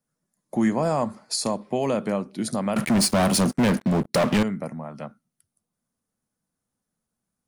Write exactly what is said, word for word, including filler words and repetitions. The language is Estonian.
Kui vaja, saab poole pealt üsna märkimisväärselt meelt muuta ja ümber mõelda.